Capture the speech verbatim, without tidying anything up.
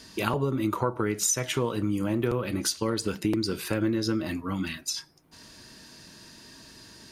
The album incorporates sexual innuendo and explores the themes of feminism and romance.